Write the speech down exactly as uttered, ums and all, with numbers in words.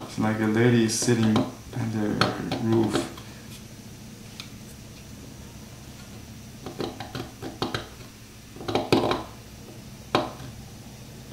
It's like a lady sitting on the roof.